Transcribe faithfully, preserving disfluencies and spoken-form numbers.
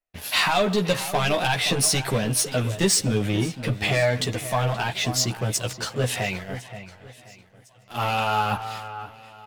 How did the final action sequence of this movie compare to the final action sequence of Cliffhanger? Uh,